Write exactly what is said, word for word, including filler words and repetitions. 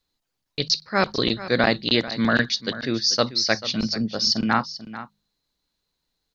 It's probably a good idea to merge the two subsections into synopsis.